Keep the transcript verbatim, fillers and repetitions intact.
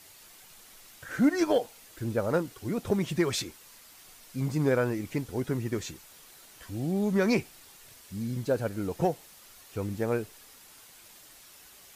그리고 등장하는 도요토미 히데요시, 임진왜란을 일으킨 도요토미 히데요시 두 명이 이인자 자리를 놓고 경쟁을